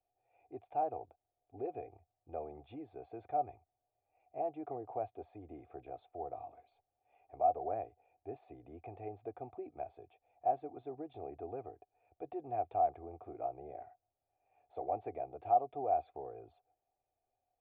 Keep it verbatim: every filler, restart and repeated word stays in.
It's titled Living Knowing Jesus is Coming, and you can request a C D for just four dollars. And by the way, this C D contains the complete message as it was originally delivered, but didn't have time to include on the air. So once again, the title to ask for is